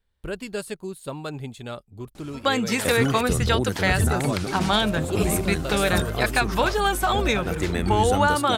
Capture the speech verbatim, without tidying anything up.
ప్రతి దశకు సంబంధించిన గుర్తులు. Bandi, você vê como esse de autopeças. Amanda, escritora, e acabou de lançar um livro. Boa, Amanda.